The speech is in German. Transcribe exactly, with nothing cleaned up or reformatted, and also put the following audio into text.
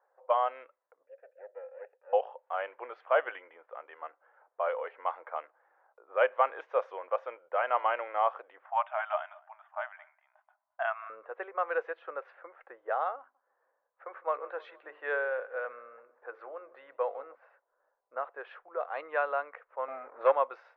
Bahn bietet ihr bei euch auch einen Bundesfreiwilligendienst an, den man bei euch machen kann. Seit wann ist das so und was sind deiner Meinung nach die Vorteile eines Bundesfreiwilligendienstes? Ähm, tatsächlich machen wir das jetzt schon das fünfte Jahr. Fünfmal unterschiedliche ähm, Personen, die bei uns nach der Schule ein Jahr lang von Sommer bis